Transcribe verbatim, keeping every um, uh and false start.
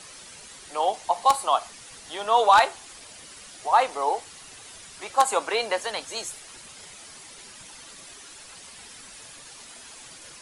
No, of course not. You know why? Why, bro? Because your brain doesn't exist.